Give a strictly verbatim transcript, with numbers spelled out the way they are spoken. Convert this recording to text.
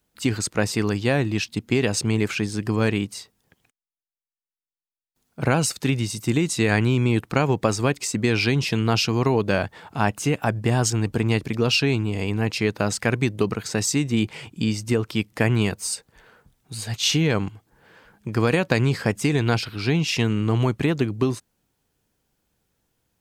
— тихо спросила я, лишь теперь осмелившись заговорить. Раз в три десятилетия они имеют право позвать к себе женщин нашего рода, а те обязаны принять приглашение, иначе это оскорбит добрых соседей и сделке конец. Зачем? Говорят, они хотели наших женщин, но мой предок был